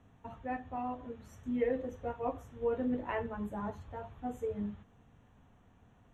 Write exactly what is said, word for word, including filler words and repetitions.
Der Fachwerkbau im Stil des Barocks wurde mit einem Mansarddach versehen.